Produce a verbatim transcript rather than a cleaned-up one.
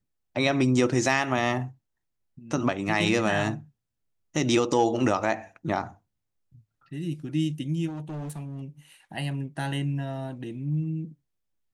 Anh em mình nhiều thời gian mà, Ừ, tận bảy thế ngày tính cơ như mà. nào? Thế đi ô tô cũng được đấy nhỉ. Thế thì cứ đi tính như ô tô xong anh em ta lên ờ, đến